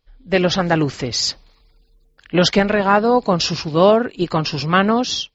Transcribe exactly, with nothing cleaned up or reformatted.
de los andaluces, los que han regado con su sudor y con sus manos